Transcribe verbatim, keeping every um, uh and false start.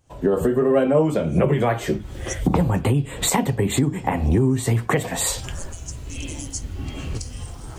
You're a frequenter at No's and nobody likes you. Then one day, Santa picks you and you say Christmas.